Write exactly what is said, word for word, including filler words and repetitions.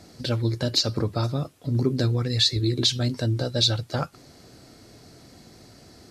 Mentre el revoltat s'apropava, un grup de guàrdies civils va intentar desertar.